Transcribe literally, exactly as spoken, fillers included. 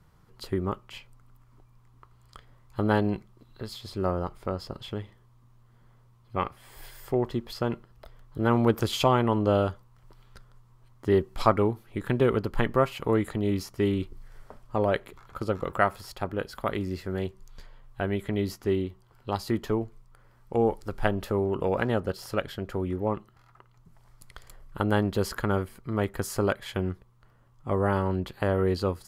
too much. And then let's just lower that first actually. About forty percent. And then with the shine on the the puddle, you can do it with the paintbrush, or you can use the, I like, because I've got a graphics tablet, it's quite easy for me. Um, you can use the lasso tool, or the pen tool, or any other selection tool you want, and then just kind of make a selection around areas of